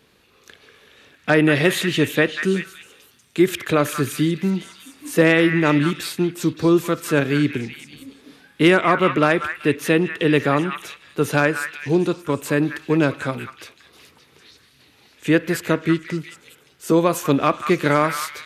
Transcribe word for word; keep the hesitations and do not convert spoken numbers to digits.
Eine hässliche Vettel, Giftklasse sieben, sähe ihn am liebsten zu Pulver zerrieben. Er aber bleibt dezent elegant, das heißt hundert Prozent unerkannt. Viertes Kapitel, sowas von abgegrast,